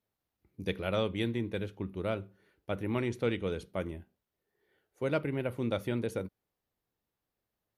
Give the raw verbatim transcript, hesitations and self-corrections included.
Declarado Bien de Interés Cultural, Patrimonio Histórico de España. Fue la primera fundación de esta